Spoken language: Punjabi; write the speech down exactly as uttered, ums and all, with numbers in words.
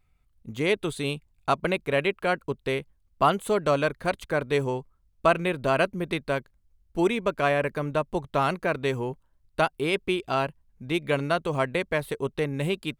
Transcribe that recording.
ਜੇ ਤੁਸੀਂ ਆਪਣੇ ਕ੍ਰੈਡਿਟ ਕਾਰਡ ਉੱਤੇ ਪੰਜ ਸੌ ਡਾਲਰ ਖਰਚ ਕਰਦੇ ਹੋ ਪਰ ਨਿਰਧਾਰਤ ਮਿਤੀ ਤੱਕ ਪੂਰੀ ਬਕਾਇਆ ਰਕਮ ਦਾ ਭੁਗਤਾਨ ਕਰਦੇ ਹੋ, ਤਾਂ ਏ ਪੀ ਆਰ ਦੀ ਗਣਨਾ ਤੁਹਾਡੇ ਪੈਸੇ ਉੱਤੇ ਨਹੀਂ ਕੀਤੀ